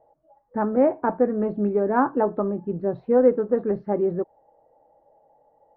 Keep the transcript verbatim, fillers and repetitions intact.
També ha permès millorar l'automatització de totes les sèries de computació.